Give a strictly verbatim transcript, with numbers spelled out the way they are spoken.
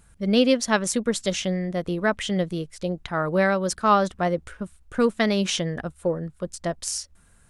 The natives have a superstition that the eruption of the extinct Tarawera was caused by the prof- profanation of foreign footsteps.